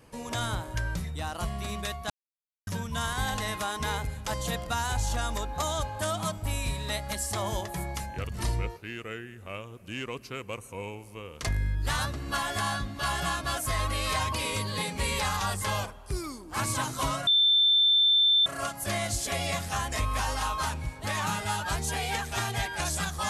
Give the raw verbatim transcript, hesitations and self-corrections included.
ירדתי בתחונה לבנה עד שבא שם עוד אוטו אותי לאסוף. ירדו מחירי הדירות שברחוב. למה, למה, למה זה מי יגיד לי מי יעזור? השחור רוצה שיחנק הלבן והלבן שיחנק השחור.